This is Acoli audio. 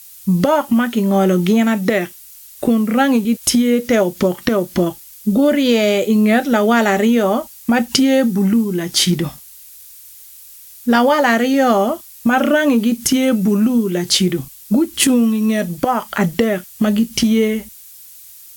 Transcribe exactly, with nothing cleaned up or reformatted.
Bok ma kingolo gin adek kun rangigi tye te opok te opok gurye inget lawal aryo ma tye bulu lacido. Lawal aryo ma rangigi tye bulu lacido gucung inget bok adek ma gitye